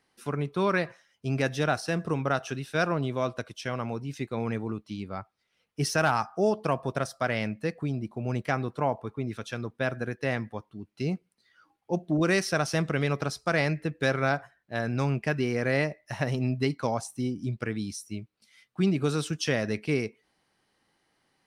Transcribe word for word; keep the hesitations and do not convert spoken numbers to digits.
il fornitore ingaggerà sempre un braccio di ferro ogni volta che c'è una modifica o un'evolutiva, e sarà o troppo trasparente, quindi comunicando troppo e quindi facendo perdere tempo a tutti, oppure sarà sempre meno trasparente per eh, non cadere eh, in dei costi imprevisti. Quindi cosa succede? Che